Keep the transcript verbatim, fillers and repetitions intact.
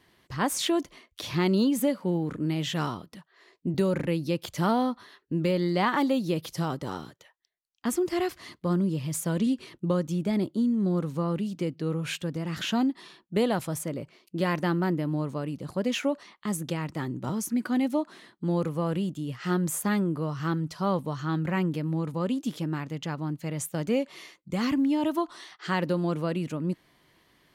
پس شد کنیز هور نژاد، در یکتا به لعل یکتا داد. از اون طرف بانوی حصاری با دیدن این مروارید درشت و درخشان بلافاصله گردنبند مروارید خودش رو از گردن باز میکنه و مرواریدی همسنگ و همتا و همرنگ مرواریدی که مرد جوان فرستاده در میاره و هر دو مروارید رو می...